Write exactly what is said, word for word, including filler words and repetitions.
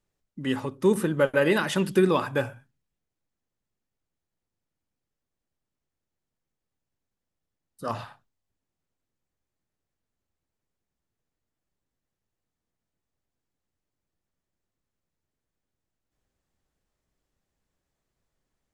بيحطوه في البلالين عشان تطير لوحدها. صح.